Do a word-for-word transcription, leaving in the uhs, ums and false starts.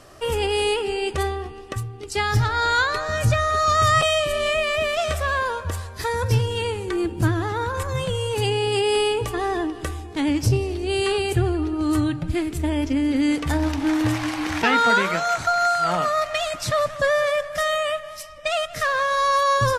नहीं पड़ेगा। हाँ।